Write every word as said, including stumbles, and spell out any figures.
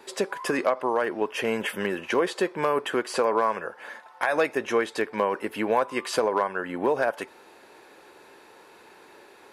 Stick to the upper right will change from either joystick mode to accelerometer. I like the joystick mode. If you want the accelerometer, you will have to